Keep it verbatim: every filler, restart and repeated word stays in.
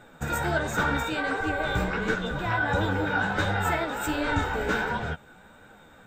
Tus corazones tienen piel, porque a la una se le siente.